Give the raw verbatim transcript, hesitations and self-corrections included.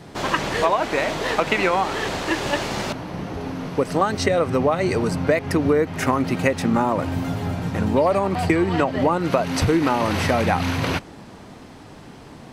I like that. I'll keep you on. With lunch out of the way, it was back to work trying to catch a marlin. And right on cue, not one but two marlin showed up.